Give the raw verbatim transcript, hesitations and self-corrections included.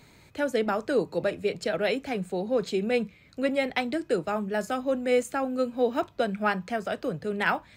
Theo giấy báo tử của Bệnh viện Chợ Rẫy, thành phố Hồ Chí Minh, nguyên nhân anh Đức tử vong là do hôn mê sau ngưng hô hấp tuần hoàn theo dõi tổn thương não